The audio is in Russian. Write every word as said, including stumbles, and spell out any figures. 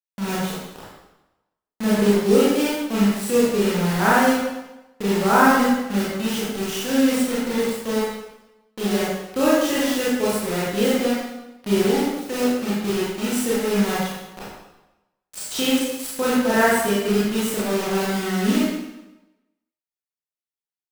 На пригорке он все перемарает, прибавит, напишет еще несколько листов, и я тотчас же после обеда беру все и переписываю начерк. Счесть, сколько раз я переписывала